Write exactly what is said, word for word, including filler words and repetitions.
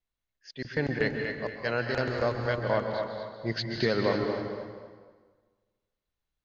Stephen Drake of Canadian rock band Odds mixed the album.